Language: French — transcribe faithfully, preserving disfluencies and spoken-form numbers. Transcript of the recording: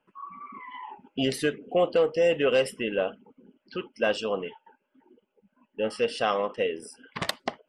Il se contentait de rester là, toute la journée, dans ses charentaises.